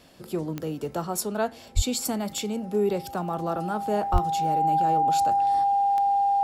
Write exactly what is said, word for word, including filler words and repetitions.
yolunda idi. Daha sonra şiş sənətçinin böyrək damarlarına və ağciyərinə yayılmışdı.